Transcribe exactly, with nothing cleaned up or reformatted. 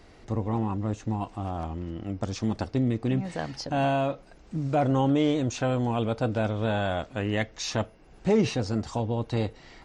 پروگرام همراه شما برای شما تقدیم میکنیم. برنامه امشب ما البته در یک شب پیش از انتخابات